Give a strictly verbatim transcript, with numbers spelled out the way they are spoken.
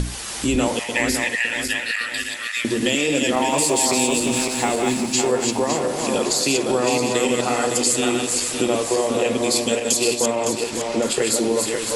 You know, and, and, and remain, and you're also seeing how we mature and grow. You know, to see it grow, David Hines, to see, you know, grow, Ebony Smith, to see it grow, you know, Tracy Wilson.